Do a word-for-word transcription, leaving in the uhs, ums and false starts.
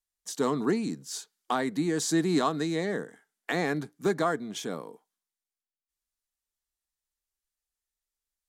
Stone Reads, Idea City on the Air, and The Garden Show.